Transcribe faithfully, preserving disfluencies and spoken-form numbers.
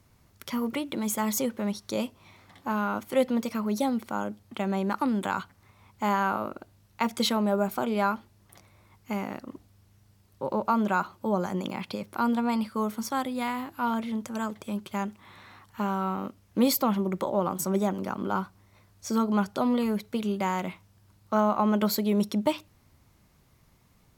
kanske brydde mig så här supermycket. Uh, förutom att jag kanske jämförde mig med andra. Uh, eftersom jag började följa uh, och, och andra ålänningar. Typ. Andra människor från Sverige. Ja, runt överallt egentligen. Uh, men just de som bodde på Åland som var jämngamla. Så såg man att de la ut bilder. Och ja, men de såg ju mycket bättre.